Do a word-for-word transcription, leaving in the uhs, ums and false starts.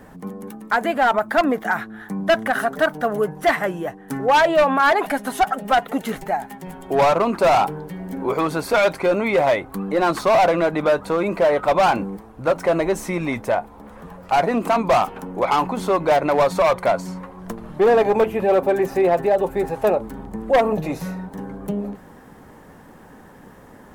adigaaba ka mid ah dadka khatarta wajahaya waayo maalin kasta socod baad ku jirtaa waa runta wuxuu socodkeenu yahay inaan soo aragno dhibaatooyinka ay qabaan dadka naga sii liita arrintanba waxaan ku soo gaarnaa waa socodkaas bilaaga ma jiro la falisay haddii aad u fiirsatana waa runtiis